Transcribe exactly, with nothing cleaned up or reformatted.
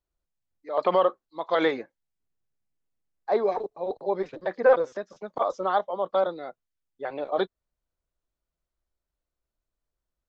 يعتبر مقاليا. ايوه، هو هو هو بيسميها كده، بس هي تصنيفها اصل انا عارف عمر طاهر، انا يعني قريت